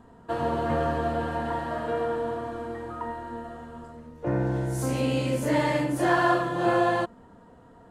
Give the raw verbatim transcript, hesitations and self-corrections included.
Seasons of love.